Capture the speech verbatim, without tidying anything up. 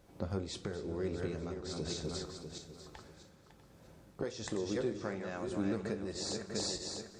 the Holy Spirit will really be amongst us. Gracious Lord, we do pray now as we look at this